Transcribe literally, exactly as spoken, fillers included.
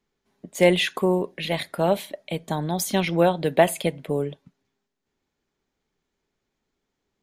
Zeljko Jerkov est un ancien joueur de basket-ball.